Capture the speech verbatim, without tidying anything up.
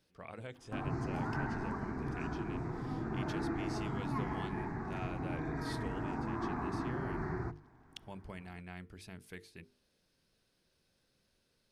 product that uh, catches everyone's attention, and H S B C was the one uh, that stole the attention this year, and one point nine nine percent fixed in